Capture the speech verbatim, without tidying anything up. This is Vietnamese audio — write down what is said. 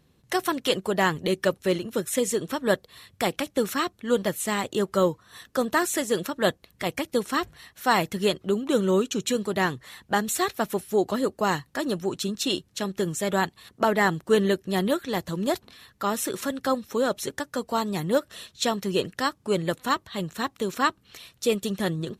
Các văn kiện của Đảng đề cập về lĩnh vực xây dựng pháp luật, cải cách tư pháp luôn đặt ra yêu cầu công tác xây dựng pháp luật, cải cách tư pháp phải thực hiện đúng đường lối chủ trương của Đảng, bám sát và phục vụ có hiệu quả các nhiệm vụ chính trị trong từng giai đoạn, bảo đảm quyền lực nhà nước là thống nhất, có sự phân công phối hợp giữa các cơ quan nhà nước trong thực hiện các quyền lập pháp, hành pháp, tư pháp, trên tinh thần những